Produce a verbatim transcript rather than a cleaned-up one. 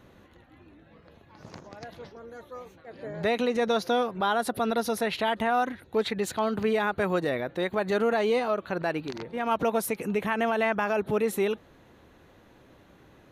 देख लीजिए दोस्तों, बारह सौ पंद्रह सौ से स्टार्ट है और कुछ डिस्काउंट भी यहाँ पे हो जाएगा। तो एक बार ज़रूर आइए और ख़रीदारी कीजिए। हम आप लोग को दिखाने वाले हैं भागलपुरी सिल्क।